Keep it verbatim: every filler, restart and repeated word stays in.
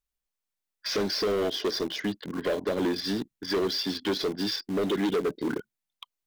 cinq cent soixante-huit boulevard d'Arlésie, zéro six deux cent dix Mandelieu-la-Napoule.